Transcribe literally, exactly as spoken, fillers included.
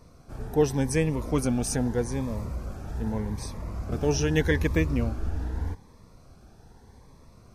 Кожны дзень выходзім у сем гадзінаў і молімся. Это уже некалькі тыдняў.